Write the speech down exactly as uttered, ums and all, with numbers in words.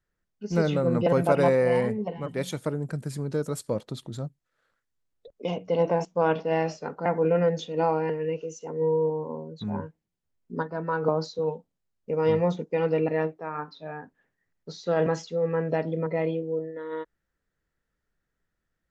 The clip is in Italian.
Forse No, ci no, non conviene puoi andarlo a fare. Non prendere. riesci a fare l'incantesimo di teletrasporto, scusa? Eh, teletrasporto adesso, ancora quello non ce l'ho, eh, non è che siamo, Mm, cioè, maga mago su, mm. rimaniamo sul piano della realtà, cioè, posso al massimo mandargli magari un,